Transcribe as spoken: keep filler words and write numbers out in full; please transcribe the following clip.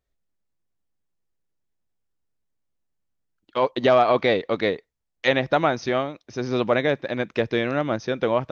Oh, ya va, ok, ok. En esta mansión, se, se supone que, est- en el- que estoy en una mansión, tengo